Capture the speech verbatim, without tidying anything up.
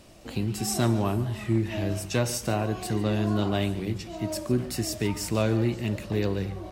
Talking to someone who has just started to learn the language, it's good to speak slowly and clearly.